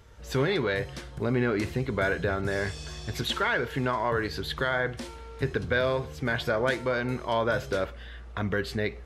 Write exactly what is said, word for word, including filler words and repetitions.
So anyway, let me know what you think about it down there. And subscribe if you're not already subscribed. Hit the bell, smash that like button, all that stuff. I'm Bird Snake.